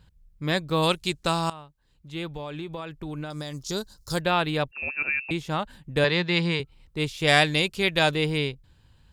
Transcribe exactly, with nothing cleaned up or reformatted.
में गौर कीता हा जे वालीबाल टूर्नामैंट च खढारी अपनी मर्जी शा डरे दे हे ते शैल नेईं खेढा दे हे।